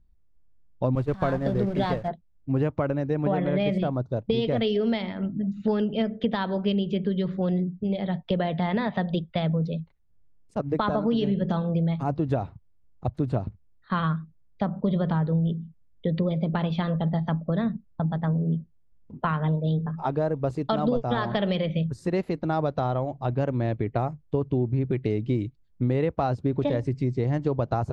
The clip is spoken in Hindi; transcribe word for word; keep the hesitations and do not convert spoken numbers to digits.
और मुझे हाँ पढ़ने तो दे, दूर ठीक रहा है। कर। मुझे पढ़ने दे, मुझे मेरा पढ़ने दे। डिस्टर्ब मत कर, ठीक देख है। रही हूँ मैं फोन, किताबों के नीचे तू जो फोन रख के बैठा है ना, सब दिखता है मुझे। सब दिखता है पापा ना को ये तुझे? भी बताऊंगी मैं। हाँ तू जा, अब तू जा। हाँ, सब कुछ बता दूंगी। जो तू ऐसे परेशान करता है सबको ना, सब बताऊंगी। पागल कहीं का। अगर बस और इतना दूर बता रहा आकर मेरे से। हूँ, सिर्फ इतना बता रहा हूँ, अगर मैं पिटा तो तू भी पिटेगी। मेरे पास भी कुछ चल। ऐसी चीजें हैं जो बता